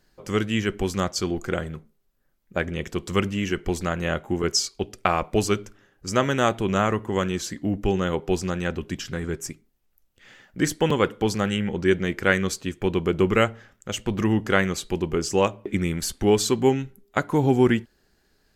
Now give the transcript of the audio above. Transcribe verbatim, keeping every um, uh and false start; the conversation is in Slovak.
tvrdí, že pozná celú krajinu. Ak niekto tvrdí, že pozná nejakú vec od A po Z, znamená to nárokovanie si úplného poznania dotyčnej veci. Disponovať poznaním od jednej krajnosti v podobe dobra až po druhú krajnosť v podobe zla iným spôsobom, ako hovoriť